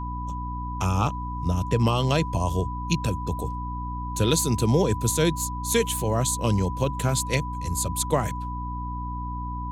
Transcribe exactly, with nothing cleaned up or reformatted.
ā, nā te māngai pāho I tautoko. To listen to more episodes, search for us on your podcast app and subscribe.